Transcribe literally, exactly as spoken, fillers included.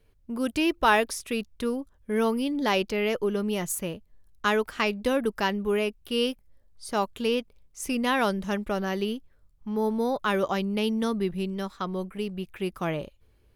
গোটেই পাৰ্ক ষ্ট্ৰীটটো ৰঙীন লাইটেৰে ওলমি আছে আৰু খাদ্যৰ দোকানবোৰে কেক, চকলেট, চীনা ৰন্ধনপ্ৰণালী, মোমো আৰু অন্যান্য বিভিন্ন সামগ্ৰী বিক্ৰী কৰে।